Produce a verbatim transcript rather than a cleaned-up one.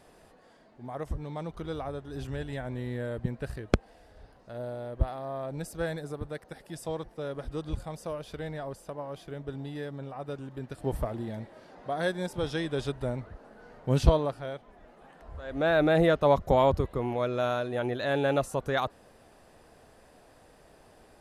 ومعروف انه ما كل العدد الاجمالي يعني بينتخب. بقى النسبة يعني اذا بدك تحكي صارت بحدود ال خمسة وعشرين او السبعة وعشرين بالمية من العدد اللي بينتخبوا فعليا. بقى هذه نسبة جيدة جدا وان شاء الله خير. طيب ما ما هي توقعاتكم، ولا يعني الان لا نستطيع